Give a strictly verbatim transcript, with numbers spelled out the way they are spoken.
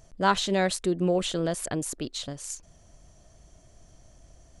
Lacheneur stood motionless and speechless.